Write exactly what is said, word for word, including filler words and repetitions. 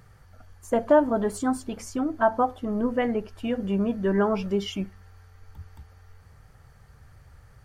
Cette œuvre de science-fiction apporte une nouvelle lecture du mythe de l'ange déchu.